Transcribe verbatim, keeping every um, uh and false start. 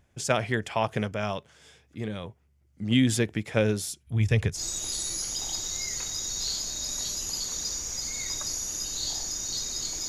Just out here talking about, you know, music because we think it's